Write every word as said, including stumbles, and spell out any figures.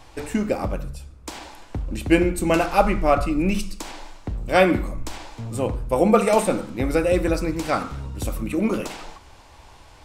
der Tür gearbeitet. Und ich bin zu meiner Abi-Party nicht reingekommen. So, warum? Weil ich Ausländer bin. Die haben gesagt, ey, wir lassen dich nicht rein. Das war für mich ungerecht.